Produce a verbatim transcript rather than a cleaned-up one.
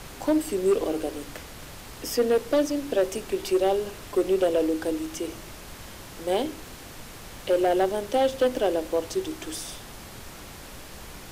comme fumure organique. Ce n'est pas une pratique culturelle connue dans la localité, mais elle a l'avantage d'être à la portée de tous.